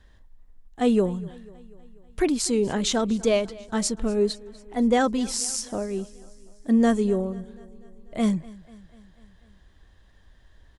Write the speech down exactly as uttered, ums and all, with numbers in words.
I yawn. Pretty soon I shall be dead, I suppose, and they'll be sorry. Another yawn. And